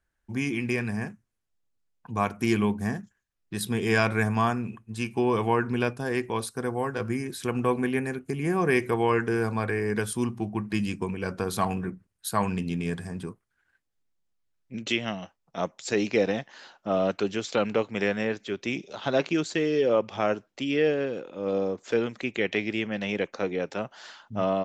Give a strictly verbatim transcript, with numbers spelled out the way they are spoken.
भी इंडियन हैं, भारतीय लोग हैं, जिसमें ए आर रहमान जी को अवार्ड मिला था, एक ऑस्कर अवार्ड अभी स्लम डॉग मिलियनेयर के लिए, और एक अवार्ड हमारे रसूल पुकुट्टी जी को मिला था, साउंड साउंड इंजीनियर हैं जो। जी हाँ, आप सही कह रहे हैं। अ, तो जो स्लम डॉग मिलियनेयर जो थी, हालांकि उसे अ, भारतीय अ, फिल्म की कैटेगरी में नहीं रखा गया था।